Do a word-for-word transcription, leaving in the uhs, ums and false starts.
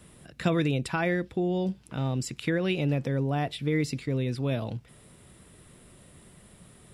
cover the entire pool um, securely, and that they're latched very securely as well.